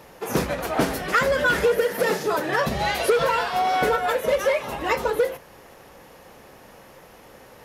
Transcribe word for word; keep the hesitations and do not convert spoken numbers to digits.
Alle macht ihr sitzt jetzt schon, ne? Super, ihr macht alles richtig. Bleibt mal sitzen.